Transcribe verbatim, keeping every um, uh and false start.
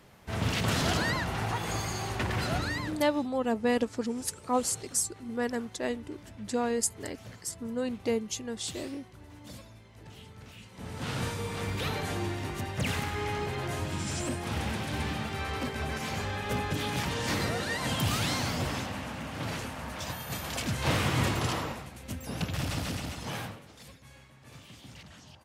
Never more aware of a room's acoustics when I'm trying to enjoy a snack. There's no intention of sharing.